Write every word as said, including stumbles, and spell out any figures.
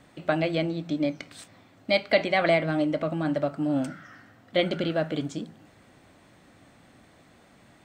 இருப்பாங்க. NED net net கட்டி தான் விளையாடுவாங்க. இந்த பக்கமும் அந்த பக்கமும் ரெண்டு பிரிவாக பிரிஞ்சு.